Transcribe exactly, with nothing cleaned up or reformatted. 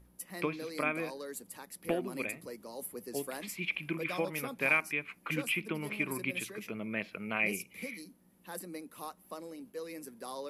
Той се справя по-добре от всички други форми на терапия, включително хирургическата намеса, най-